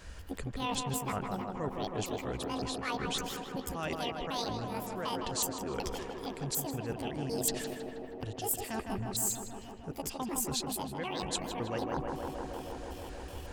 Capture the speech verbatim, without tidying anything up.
Comparison is not inappropriate as regards place of person, by the appropriate threat to secure it, consistent with their ease. But it just happens that the top of this is very much related.